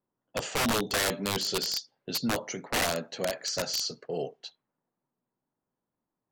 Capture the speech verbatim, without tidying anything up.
A formal diagnosis is not required to access support.